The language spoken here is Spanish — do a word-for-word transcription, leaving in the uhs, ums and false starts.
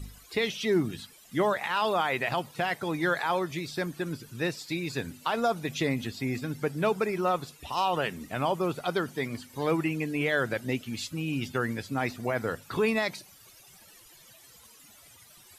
Tissues, your ally to help tackle your allergy symptoms this season. I love the change of seasons, but nobody loves pollen and all those other things floating in the air that make you sneeze during this nice weather. Kleenex